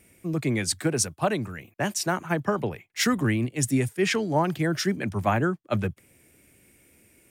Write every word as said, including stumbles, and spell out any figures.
looking as good as a putting green. That's not hyperbole. TruGreen is the official lawn care treatment provider of the